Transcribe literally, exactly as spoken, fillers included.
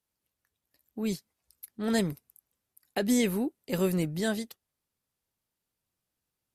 Oui, mon ami, habillez-vous et revenez bien vite.